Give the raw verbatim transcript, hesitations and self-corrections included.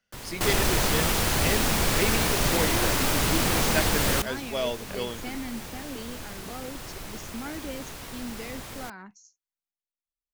C J Henderson, and maybe even Corey Grant. We can stack them there as well to fill in. Zen and Sally are both the smartest in their class.